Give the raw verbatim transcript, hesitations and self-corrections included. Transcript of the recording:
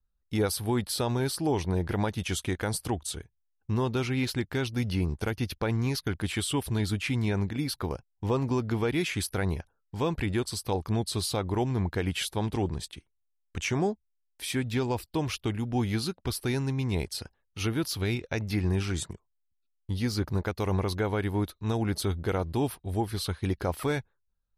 и освоить самые сложные грамматические конструкции. Но даже если каждый день тратить по несколько часов на изучение английского, в англоговорящей стране вам придется столкнуться с огромным количеством трудностей. Почему? Все дело в том, что любой язык постоянно меняется, живет своей отдельной жизнью. Язык, на котором разговаривают на улицах городов, в офисах или кафе,